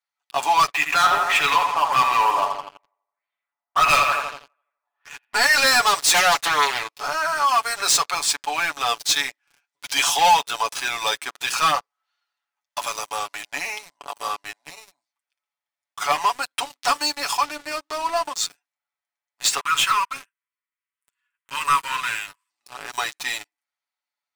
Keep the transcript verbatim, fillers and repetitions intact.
עבור עתידה שלא קרה מעולם. אגב, מילא הם ממציאו תיאוריות, אוהבים לספר סיפורים, להמציא בדיחות, זה מתחיל אולי כבדיחה, אבל המאמינים, המאמינים, כמה מטומטמים יכולים להיות בעולם הזה? מסתבר שהרבה. בואו נעבור ל-אם איי טי